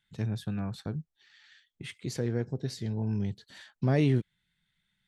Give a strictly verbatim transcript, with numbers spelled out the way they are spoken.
internacional, sabe? Acho que isso aí vai acontecer em algum momento. Mas